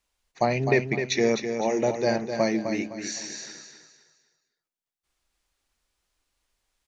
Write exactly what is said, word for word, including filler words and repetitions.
Find a picture older than five weeks.